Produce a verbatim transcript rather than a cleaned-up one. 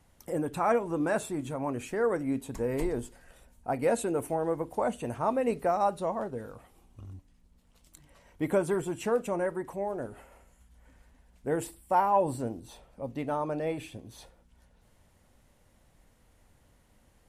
And the title of the message I want to share with you today is, I guess, in the form of a question. How many gods are there? Because there's a church on every corner. There's thousands of denominations.